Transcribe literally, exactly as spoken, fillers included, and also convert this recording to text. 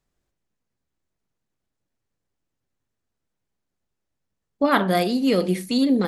Guarda, io di film